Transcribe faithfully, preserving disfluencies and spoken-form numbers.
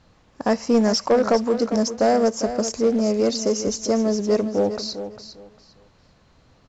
афина сколько будет настраиваться последняя версия системы sberbox